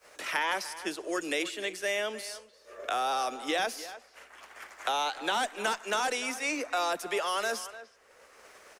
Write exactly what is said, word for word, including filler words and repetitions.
passed his ordination exams. Um, yes. Uh, not, not, not easy, uh, to be honest.